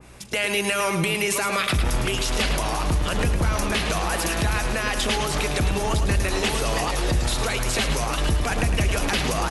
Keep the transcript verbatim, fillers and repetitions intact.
Standing on business, I'm a big stepper. Underground methods, dive naturals, get the most, not the little. Straight terror, but I got your error.